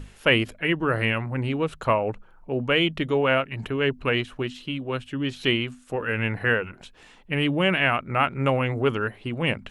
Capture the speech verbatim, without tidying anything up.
faith Abraham, when he was called, obeyed to go out into a place which he was to receive for an inheritance. And he went out, not knowing whither he went.